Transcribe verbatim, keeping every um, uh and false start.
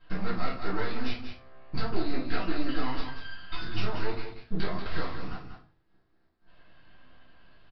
At the range, w w w dot jorik dot com.